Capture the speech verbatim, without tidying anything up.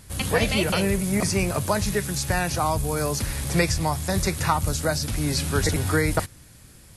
Thank you. I'm going to be using a bunch of different Spanish olive oils to make some authentic tapas recipes for some great